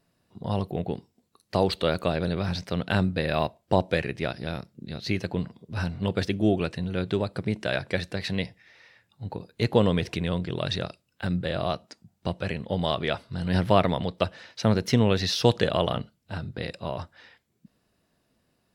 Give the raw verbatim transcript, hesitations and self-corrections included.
alkuun, kun taustoja kaivelin vähän, että on M B A-paperit ja, ja, ja siitä kun vähän nopeasti googletin, niin löytyy vaikka mitä ja käsittääkseni onko ekonomitkin jonkinlaisia M B A-paperin omaavia, mä en ole ihan varma, mutta sanot, että sinulla oli siis sote-alan M B A.